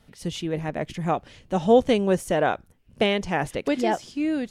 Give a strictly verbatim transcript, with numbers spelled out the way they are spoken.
so she would have extra help. The whole thing was set up fantastic, which yep. is huge.